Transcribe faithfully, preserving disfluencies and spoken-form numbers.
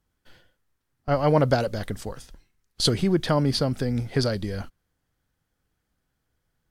I, I want to bat it back and forth. So he would tell me something, his idea.